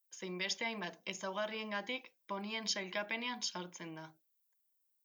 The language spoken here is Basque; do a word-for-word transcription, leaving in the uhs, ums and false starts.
zein beste hainbat ezaugarriengatik ponien sailkapenean sartzen da.